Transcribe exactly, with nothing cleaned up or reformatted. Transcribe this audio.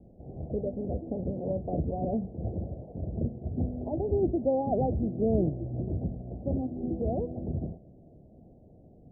He doesn't have something to work out water. I think we should go out like he did. From a few days?